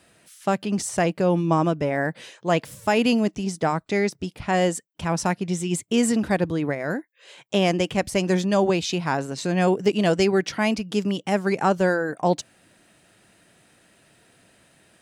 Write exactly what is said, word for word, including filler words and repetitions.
fucking psycho mama bear, like fighting with these doctors because Kawasaki disease is incredibly rare. And they kept saying, there's no way she has this. So no, that, you know, they were trying to give me every other alternative.